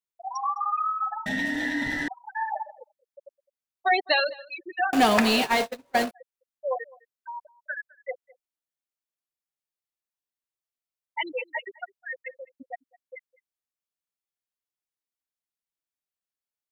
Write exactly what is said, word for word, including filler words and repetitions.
For those of you who don't know me, I've been friends with before. Anyways, I just want to start by going to them.